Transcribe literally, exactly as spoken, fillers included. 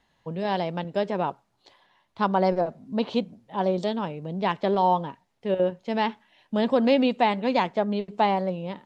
โอ้ด้วยอะไรมันก็จะแบบทำอะไรแบบไม่คิดอะไรซะหน่อยเหมือนอยากจะลองอ่ะเธอใช่ไหมเหมือนคนไม่มีแฟนก็อยากจะมีแฟนอะไรอย่างเงี้ย